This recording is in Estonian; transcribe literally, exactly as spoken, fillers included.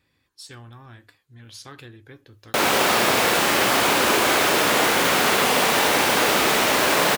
See on aeg, mil sageli pettutakse.